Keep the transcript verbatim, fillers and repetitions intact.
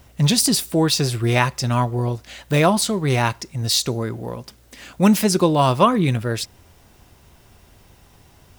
And just as forces react in our world, they also react in the story world. One physical law of our universe